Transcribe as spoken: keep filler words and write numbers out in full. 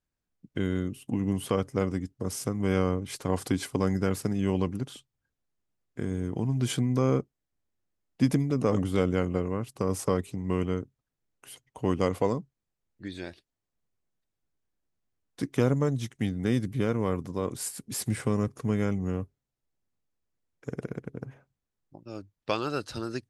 Ee, uygun saatlerde gitmezsen veya işte hafta içi falan gidersen iyi olabilir. Ee, onun dışında Didim'de daha güzel yerler var. Daha sakin böyle güzel koylar falan. Güzel. Bir de Germencik miydi? Neydi bir yer vardı da is- ismi şu an aklıma gelmiyor. Valla bana da tanıdık